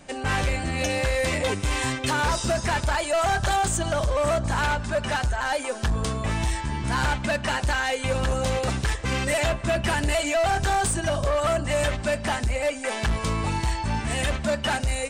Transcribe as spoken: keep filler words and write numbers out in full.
ታበካታዮ ተስሎ ታበካታዮ ታበካታዮ ነብካኔዮ ተስሎ ነብካኔዮ ነብካኔዮ